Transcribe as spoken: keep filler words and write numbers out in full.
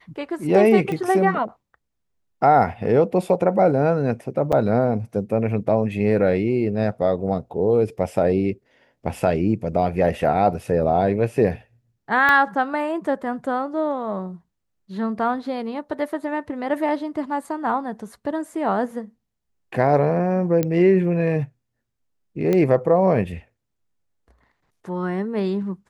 O que que você E tem aí, o feito que de que você. legal? Ah, eu tô só trabalhando, né? Tô trabalhando, tentando juntar um dinheiro aí, né, pra alguma coisa, pra sair, pra sair, pra dar uma viajada, sei lá. E você? Ah, eu também tô tentando juntar um dinheirinho pra poder fazer minha primeira viagem internacional, né? Tô super ansiosa. Caramba, é mesmo, né? E aí, vai pra onde? Pô, é mesmo.